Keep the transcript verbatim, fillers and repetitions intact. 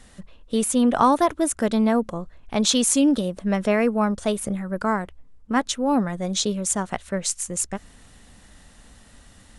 He seemed all that was good and noble, and she soon gave him a very warm place in her regard, much warmer than she herself at first suspected.